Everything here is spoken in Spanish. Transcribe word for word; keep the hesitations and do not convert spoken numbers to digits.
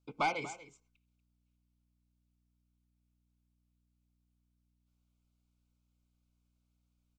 ¿Te pares?